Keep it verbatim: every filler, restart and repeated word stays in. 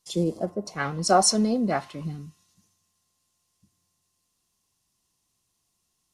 street of the town is also named after him.